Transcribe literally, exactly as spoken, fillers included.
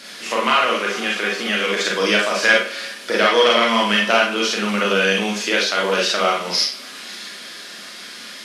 Informar os veciños e veciñas do que se podía facer, pero agora van aumentando ese número de denuncias, agora xa vamos